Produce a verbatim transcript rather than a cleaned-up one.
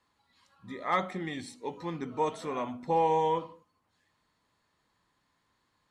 The alchemist opened the bottle and poured